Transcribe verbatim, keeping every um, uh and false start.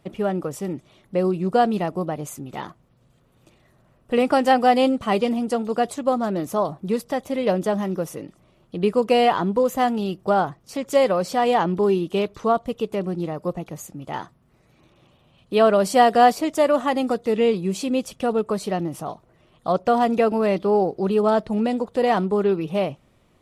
발표한 것은 매우 유감이라고 말했습니다. 블링컨 장관은 바이든 행정부가 출범하면서 뉴스타트를 연장한 것은 미국의 안보상 이익과 실제 러시아의 안보 이익에 부합했기 때문이라고 밝혔습니다. 이어 러시아가 실제로 하는 것들을 유심히 지켜볼 것이라면서 어떠한 경우에도 우리와 동맹국들의 안보를 위해